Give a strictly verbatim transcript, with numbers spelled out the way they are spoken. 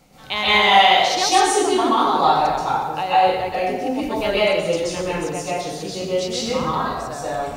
And she also did a monologue up top. I, I, I think people forget it because they just remember the sketches. She did, she did monologue, so.